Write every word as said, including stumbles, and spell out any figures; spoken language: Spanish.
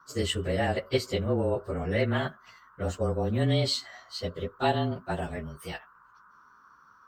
De superar este nuevo problema, los borgoñones se preparan para renunciar.